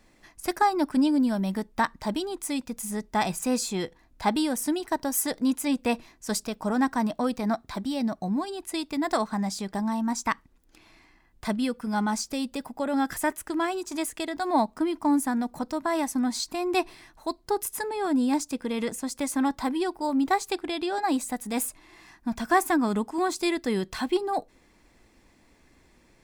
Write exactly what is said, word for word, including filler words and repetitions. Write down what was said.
世界の国々を巡った旅について綴ったエッセイ集、旅を住処とすについて、そしてコロナ禍においての旅への思いについてなどお話を伺いました。旅欲が増していて心がかさつく毎日ですけれども、久美子さんの言葉やその視点でほっと包むように癒してくれる、そしてその旅欲を満たしてくれるような一冊です。高橋さんが録音しているという旅の